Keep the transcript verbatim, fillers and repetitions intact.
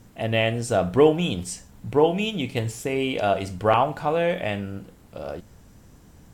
And then uh, bromines. Bromine, you can say uh, is brown color, and uh,